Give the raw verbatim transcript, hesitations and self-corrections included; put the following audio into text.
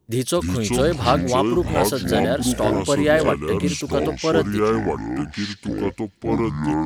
धीचो खंयचोय भाग वापरूंक नासत जाल्यार स्टॉक पर्याय वाडटकीर तुका तो परत दितले.